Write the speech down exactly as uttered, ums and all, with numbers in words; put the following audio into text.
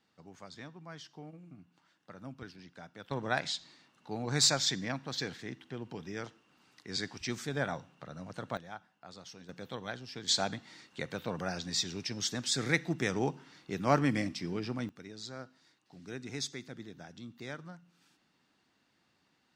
Acabou fazendo, mas com, para não prejudicar a Petrobras, com o ressarcimento a ser feito pelo Poder Executivo Federal, para não atrapalhar as ações da Petrobras. Os senhores sabem que a Petrobras, nesses últimos tempos, se recuperou enormemente. Hoje é uma empresa com grande respeitabilidade interna